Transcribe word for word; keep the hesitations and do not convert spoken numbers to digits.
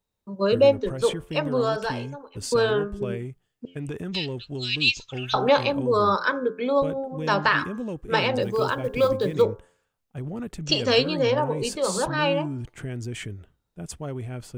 với bên tuyển dụng. Em vừa dạy xong em vừa and the envelope will loop over and over. Em vừa ăn được lương đào tạo mà em lại vừa ăn được lương tuyển dụng. Chị thấy như thế là một ý tưởng rất hay đấy.